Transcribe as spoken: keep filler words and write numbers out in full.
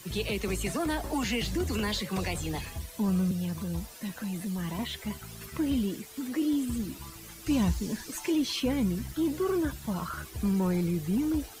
Этого сезона уже ждут в наших магазинах. Он у меня был такой заморашка, в пыли, в грязи, в пятнах, с клещами и дурно пах. Мой любимый